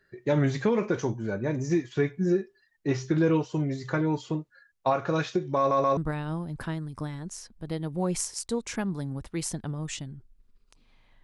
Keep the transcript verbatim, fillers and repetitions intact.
Ya müzikal olarak da çok güzel. Yani dizi sürekli dizi, espriler olsun, müzikal olsun, arkadaşlık bağlanalı. Brow and kindly glance, but in a voice still trembling with recent emotion.